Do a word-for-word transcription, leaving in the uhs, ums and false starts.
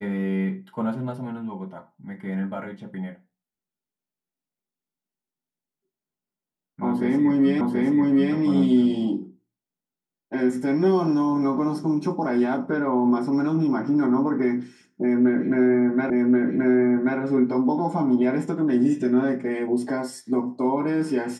Eh, ¿conoces más o menos Bogotá? Me quedé en el barrio de Chapinero. No Ok, sé si de muy bien, pronto, ok, muy bien. conozcas. Y este, no, no, no conozco mucho por allá, pero más o menos me imagino, ¿no? Porque eh, me, me, me, me, me- me resultó un poco familiar esto que me dijiste, ¿no? De que buscas doctores y así.